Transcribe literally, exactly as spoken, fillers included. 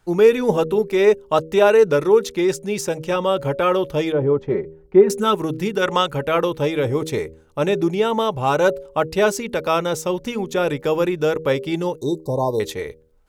ઉમેર્યું હતું કે, અત્યારે દરરોજ કેસની સંખ્યામાં ઘટાડો થઈ રહ્યો છે, કેસના વૃદ્ધિદરમાં ઘટાડો થઈ રહ્યો છે અને દુનિયામાં ભારત અઠ્યાસી ટકાના સૌથી ઊંચા રિકવરી દર પૈકીનો એક ધરાવે છે.